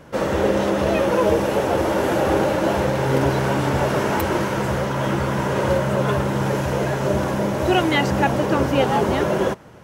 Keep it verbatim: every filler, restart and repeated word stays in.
Którą miałaś kartę? Tą z jeden, nie?